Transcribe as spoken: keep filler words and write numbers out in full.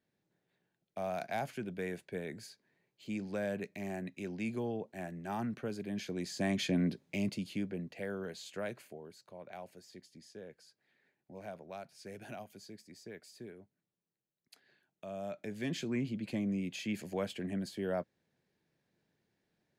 Uh, after the Bay of Pigs, he led an illegal and non-presidentially sanctioned anti-Cuban terrorist strike force called Alpha sixty-six. We'll have a lot to say about Alpha sixty-six, too. Uh, eventually, he became the chief of Western Hemisphere operations.